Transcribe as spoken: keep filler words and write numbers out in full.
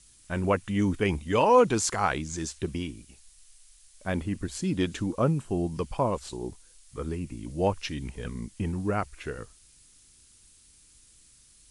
And what do you think your disguise is to be?" And he proceeded to unfold the parcel, the lady watching him in rapture.